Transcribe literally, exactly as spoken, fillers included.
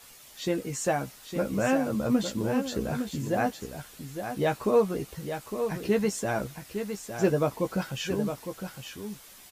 של עשיו. מה המשמעות של אחיזת יעקב את עקב עשיו? זה דבר כל כך חשוב.